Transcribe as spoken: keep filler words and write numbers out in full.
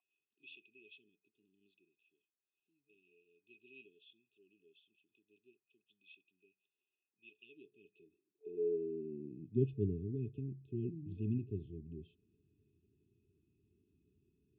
bir şekilde yaşam hakkı tanımamız gerekiyor. Ee, gırgırıyla olsun, trollüyle olsun. Çünkü gırgır çok ciddi şekilde bir ev yaparken, e, göç balığı avlarken troll zemini kazıyor biliyorsun.